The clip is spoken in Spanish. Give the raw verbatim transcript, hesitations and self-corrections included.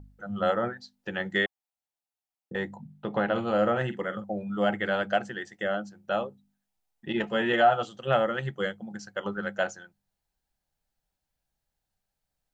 eran ladrones, tenían que eh, co- coger a los ladrones y ponerlos en un lugar que era la cárcel, y ahí se quedaban sentados. Y después llegaban los otros ladrones y podían como que sacarlos de la cárcel.